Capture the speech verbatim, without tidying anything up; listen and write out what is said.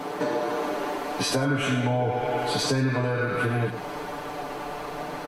establishing more sustainable urban communities.